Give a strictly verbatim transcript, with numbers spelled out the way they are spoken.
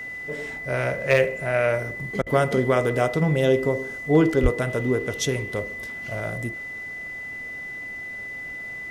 eh, è, eh, per quanto riguarda il dato numerico, oltre l'ottantadue per cento eh, di